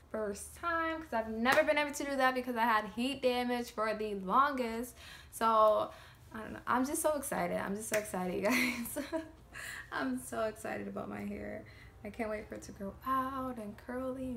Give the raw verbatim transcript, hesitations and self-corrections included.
first time because I've never been able to do that because I had heat damage for the longest. So I don't know, I'm just so excited. I'm just so excited, you guys. I'm so excited about my hair. I can't wait for it to grow out and curly.